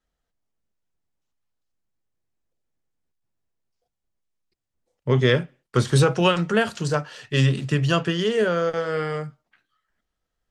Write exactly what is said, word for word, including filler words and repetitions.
Ok. Parce que ça pourrait me plaire tout ça. Et t'es bien payé euh,